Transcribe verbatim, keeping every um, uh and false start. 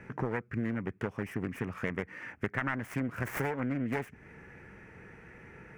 קורה פנימה בתוך היישובים שלכם, ו- וכמה אנשים חסרי אונים יש.